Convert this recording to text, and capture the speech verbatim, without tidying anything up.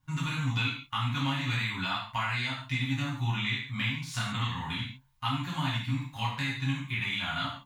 തിരുവനന്തപുരം മുതൽ അങ്കമാലി വരെയുള്ള പഴയ തിരുവിതാംകൂറിലെ മെയിൻ സെൻട്രൽ റോഡിൽ അങ്കമാലിക്കും കോട്ടയത്തിനും ഇടയിലാണ്